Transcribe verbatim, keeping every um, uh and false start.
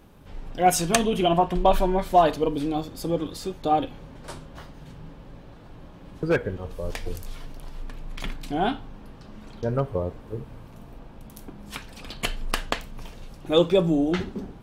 Ragazzi, sappiamo tutti che hanno fatto un buff a Malphite, però bisogna saperlo sfruttare. Cos'è che hanno fatto? Eh? Che hanno fatto? La W?